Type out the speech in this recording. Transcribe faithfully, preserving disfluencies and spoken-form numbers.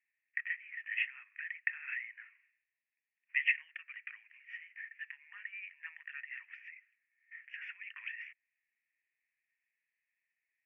který zde žila veliká hyena. Většinou to byli proudníci nebo malí namodralí hrouzci. Se svojí kořistí